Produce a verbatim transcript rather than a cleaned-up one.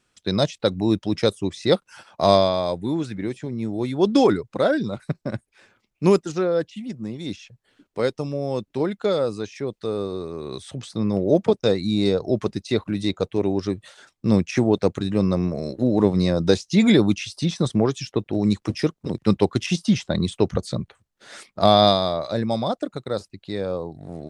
что иначе так будет получаться у всех, а вы заберете у него его долю, правильно? Ну, это же очевидные вещи. Поэтому только за счет э, собственного опыта и опыта тех людей, которые уже ну, чего-то определенном уровне достигли, вы частично сможете что-то у них подчеркнуть. Но только частично, а не сто процентов. А альма-матер как раз-таки